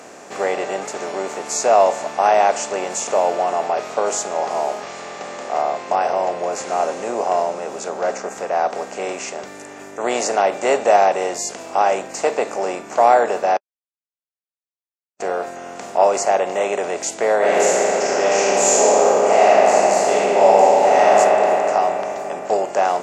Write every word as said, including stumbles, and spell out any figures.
integrated into the roof itself. I actually installed one on my personal home. Uh, my home was not a new home, it was a retrofit application. The reason I did that is I typically, prior to that, always had a negative experience. They would come and bolt down